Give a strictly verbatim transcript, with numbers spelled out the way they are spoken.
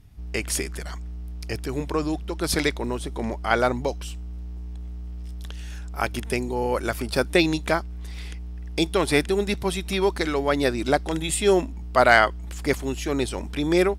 etcétera. Este es un producto que se le conoce como Alarmbox. Aquí tengo la ficha técnica. Entonces este es un dispositivo que lo va a añadir. La condición para que funcione son: primero,